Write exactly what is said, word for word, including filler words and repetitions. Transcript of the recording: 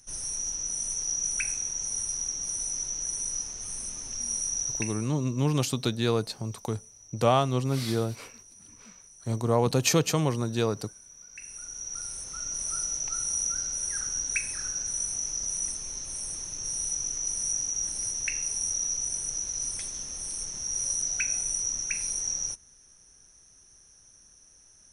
Я говорю, ну, нужно что-то делать. Он такой, да, нужно делать. Я говорю, а вот а что, что можно делать?